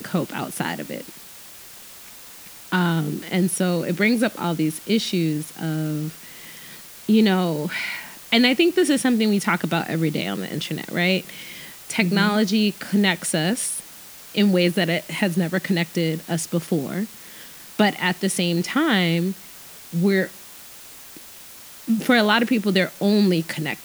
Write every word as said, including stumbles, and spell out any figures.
cope outside of it. Um, and so it brings up all these issues of, you know, and I think this is something we talk about every day on the internet, right? Technology mm-hmm. connects us in ways that it has never connected us before. But at the same time, we're, for a lot of people, they're only connected